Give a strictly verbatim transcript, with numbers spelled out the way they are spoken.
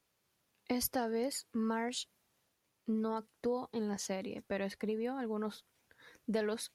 Esta vez Marsh no actuó en la serie, pero escribió algunos de los